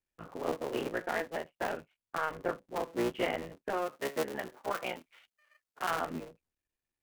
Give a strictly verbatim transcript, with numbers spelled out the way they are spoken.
globally, regardless of um, the world region. So this is an important um,